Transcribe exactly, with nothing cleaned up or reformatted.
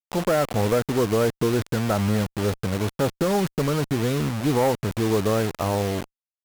acompanhar com o Roberto Godoy todo esse andamento dessa negociação. Semana que vem, de volta aqui o Godoy ao